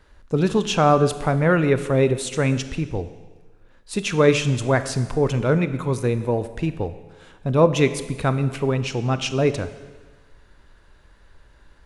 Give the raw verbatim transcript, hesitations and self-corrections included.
The little child is primarily afraid of strange people. Situations wax important only because they involve people, and objects become influential much later.